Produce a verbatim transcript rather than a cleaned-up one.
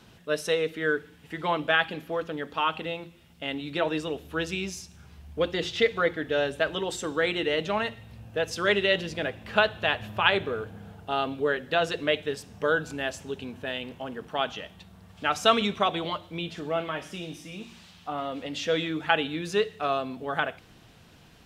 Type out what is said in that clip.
Let's say if you're, if you're going back and forth on your pocketing and you get all these little frizzies, what this chip breaker does, that little serrated edge on it, that serrated edge is going to cut that fiber um, where it doesn't make this bird's nest looking thing on your project. Now, some of you probably want me to run my C N C um, and show you how to use it um, or how to